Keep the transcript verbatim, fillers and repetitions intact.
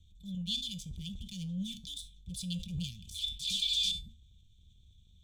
hundiendo las estadísticas de muertos por siniestros viales.